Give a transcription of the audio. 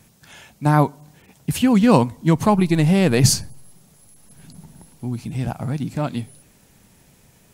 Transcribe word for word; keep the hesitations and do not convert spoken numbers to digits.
Now, if you're young, you're probably going to hear this. Oh, you can hear that already, can't you?